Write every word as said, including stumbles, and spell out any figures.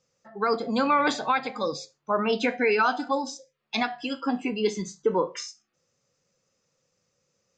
wrote numerous articles for major periodicals and a few contributions to books.